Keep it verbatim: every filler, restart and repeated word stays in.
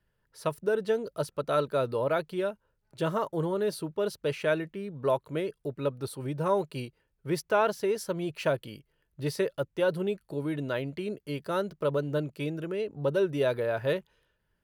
सफदरजंग अस्पताल का दौरा किया, जहां उन्होंने सुपर स्पेशलिटी ब्लॉक में उपलब्ध सुविधाओं की विस्तार से समीक्षा की, जिसे अत्याधुनिक कोविड नाइनटीन एकांत प्रबंधन केंद्र में बदल दिया गया है।